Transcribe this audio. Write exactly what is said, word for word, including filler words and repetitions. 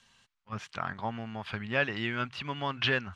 Ouais, c'était un grand moment familial et il y a eu un petit moment de gêne.